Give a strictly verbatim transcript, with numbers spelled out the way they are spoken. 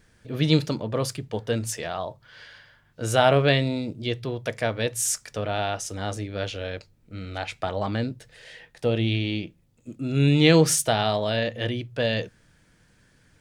Vidím v tom obrovský potenciál. Zároveň je tu taká vec, ktorá sa nazýva, že náš parlament, ktorý neustále rípe